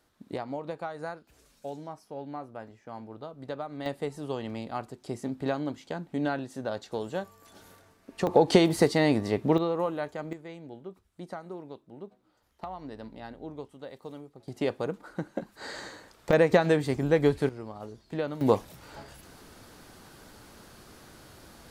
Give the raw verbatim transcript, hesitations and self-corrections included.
Ya Mordekaiser olmazsa olmaz bence şu an burada. Bir de ben M F'siz oynamayı artık kesin planlamışken Hünerlisi de açık olacak. Çok okey bir seçeneğe gidecek. Burada da rollerken bir Vayne bulduk. Bir tane de Urgot bulduk. Tamam dedim. Yani Urgot'u da ekonomi paketi yaparım. Perakende bir şekilde götürürüm abi. Planım bu.